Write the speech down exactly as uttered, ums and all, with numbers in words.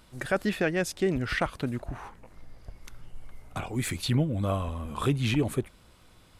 Gratiféria, est-ce qu'il y a une charte du coup ? Alors oui, effectivement, on a rédigé en fait